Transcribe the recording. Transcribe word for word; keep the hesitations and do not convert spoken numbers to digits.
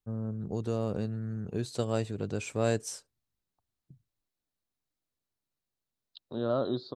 ähm, oder in Österreich oder der Schweiz. Ja,